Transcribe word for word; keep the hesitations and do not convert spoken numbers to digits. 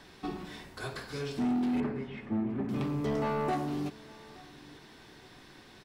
Как каждой клеточкой